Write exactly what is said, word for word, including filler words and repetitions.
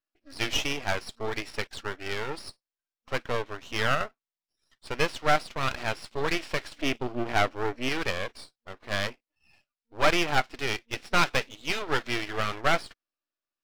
Sushi has forty-six reviews. Click over here. So this restaurant has forty-six people who have reviewed it, okay? What do you have to do? It's not that you review your own restaurant.